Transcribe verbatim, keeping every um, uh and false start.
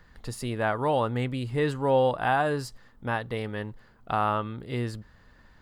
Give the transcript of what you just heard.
to see that role. And maybe his role as Matt Damon um, is